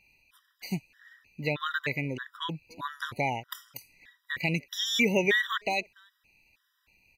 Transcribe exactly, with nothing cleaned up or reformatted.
জামালটা দেখেন খুব অন্ধকার, এখানে কি হবে হঠাৎ